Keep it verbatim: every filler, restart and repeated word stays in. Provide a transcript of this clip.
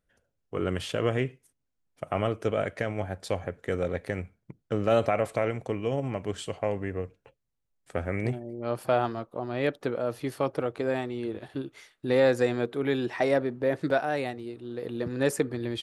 ولا مش شبهي. فعملت بقى كام واحد صاحب كده، لكن اللي انا اتعرفت عليهم كلهم ما بقوش صحابي برضه. فاهمني؟ ايوه فاهمك. اه ما هي بتبقى في فترة كده يعني اللي هي زي ما تقول الحقيقة بتبان بقى، يعني اللي مناسب من اللي مش